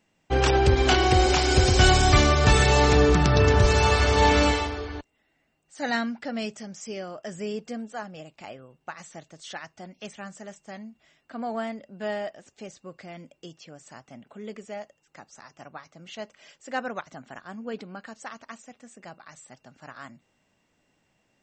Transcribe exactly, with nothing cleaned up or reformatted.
سلام كمي تمسيو زي دمز أمريكايو بعسرة تشعتن عسران سلستن كموان بفيسبوكن إيتيو ساتن كل جزء كاب ساعة أربعة مشت سقاب أربعة فرعان ويدما كاب ساعة عسرة سقاب عسرة فرعان